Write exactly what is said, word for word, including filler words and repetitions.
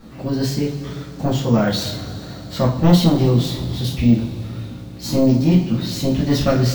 Coisa-se consolar-se. Só pense em Deus, suspiro. Sem medito, sinto desfalecer.